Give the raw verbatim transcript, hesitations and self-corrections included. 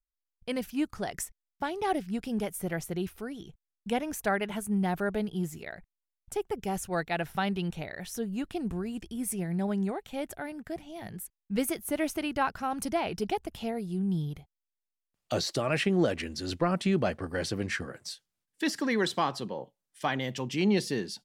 In a few clicks, find out if you can get Sittercity free. Getting started has never been easier. Take the guesswork out of finding care so you can breathe easier knowing your kids are in good hands. Visit Sittercity dot com today to get the care you need. Astonishing Legends is brought to you by Progressive Insurance. Fiscally responsible, financial geniuses,